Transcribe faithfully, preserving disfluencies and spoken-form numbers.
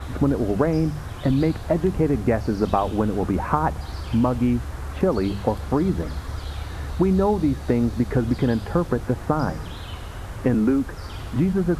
when it will rain, and make educated guesses about when it will be hot, muggy, chilly, or freezing. We know these things because we can interpret the signs. In Luke, Jesus is